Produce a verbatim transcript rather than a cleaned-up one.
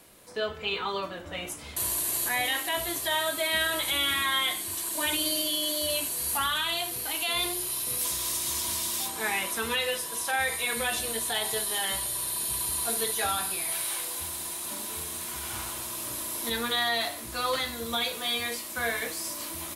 Spill paint all over the place. Alright, I've got this dialed down at twenty-five again. Alright, so I'm going to go start airbrushing the sides of the, of the jaw here. And I'm going to go in light layers first.